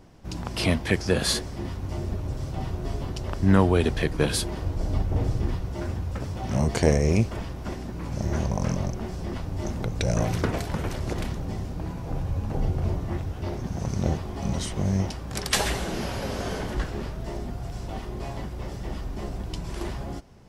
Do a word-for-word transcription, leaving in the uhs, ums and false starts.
Can't pick this. No way to pick this. Okay. Uh, go down. No, this way.